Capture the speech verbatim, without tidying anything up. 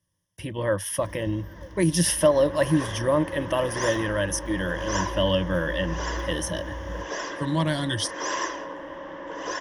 people are fucking... Wait, he just fell over, like he was drunk and thought it was a good idea to ride a scooter and then fell over and hit his head. From what I understand...